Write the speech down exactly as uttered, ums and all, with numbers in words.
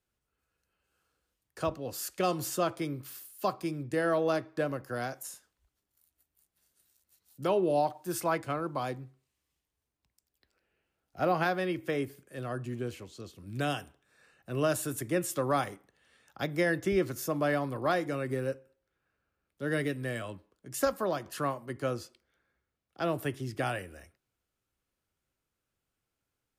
Couple of scum-sucking, fucking derelict Democrats. They'll walk just like Hunter Biden. I don't have any faith in our judicial system. None. Unless it's against the right. I guarantee if it's somebody on the right going to get it, they're going to get nailed. Except for like Trump, because I don't think he's got anything.